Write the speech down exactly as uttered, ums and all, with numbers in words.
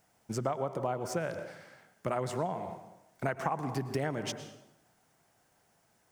It's about what the Bible said. But I was wrong, and I probably did damage.